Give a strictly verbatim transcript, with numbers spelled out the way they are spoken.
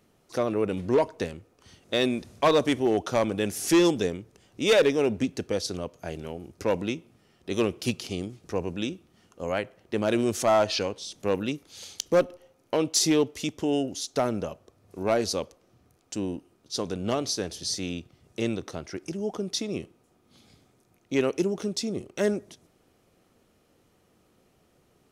down the road and block them, and other people will come and then film them. Yeah, they're going to beat the person up, I know, probably. They're going to kick him, probably, all right? They might even fire shots, probably. But until people stand up, rise up to some of the nonsense we see in the country, it will continue. You know, it will continue. And